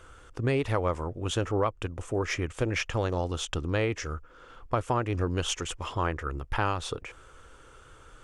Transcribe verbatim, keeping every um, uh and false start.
The maid, however, was interrupted before she had finished telling all this to the Major by finding her mistress behind her in the passage.